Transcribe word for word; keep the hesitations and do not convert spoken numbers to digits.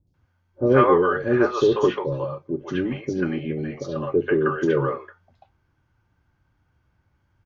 However, it has a social club which meets in the evenings on Vicarage Road.